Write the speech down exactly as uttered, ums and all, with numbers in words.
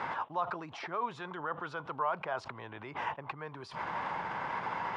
luckily chosen to represent the broadcast community and come into a